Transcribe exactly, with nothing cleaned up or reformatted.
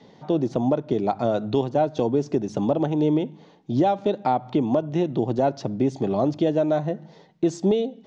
तो दिसंबर के दो हज़ार चौबीस के दिसंबर महीने में या फिर आपके मध्य दो हज़ार छब्बीस में लॉन्च किया जाना है। इसमें